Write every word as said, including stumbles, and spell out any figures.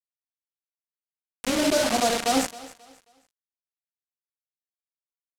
number हमारे पास